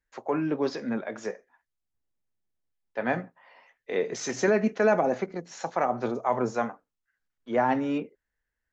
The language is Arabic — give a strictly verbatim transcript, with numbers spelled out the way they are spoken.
في كل جزء من الأجزاء. تمام. السلسلة دي بتلعب على فكرة السفر عبر عبر الزمن. يعني